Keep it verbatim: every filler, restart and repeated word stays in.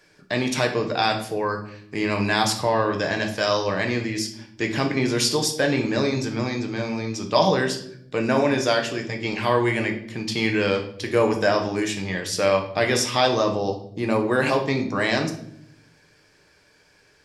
Any type of ad for, you know, NASCAR or the N F L or any of these big companies, are still spending millions and millions and millions of dollars, but no one is actually thinking, how are we going to continue to, to go with the evolution here? So I guess high level, you know, we're helping brands